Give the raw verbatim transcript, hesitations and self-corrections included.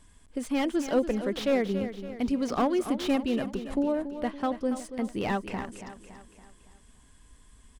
His hand was open for charity, and he was always the champion of the poor, the helpless, and the outcast.